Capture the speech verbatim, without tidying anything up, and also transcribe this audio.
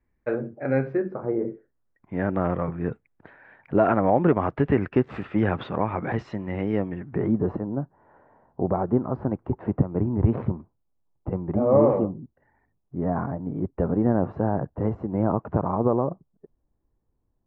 انا أنا نسيت صحيح. يا نهار ابيض. لا انا عمري ما حطيت الكتف فيها بصراحة، بحس ان هي مش بعيدة سنة. وبعدين اصلا الكتف تمرين رخم، تمرين اه. رخم. يعني التمرينة نفسها تحس ان هي اكتر عضلة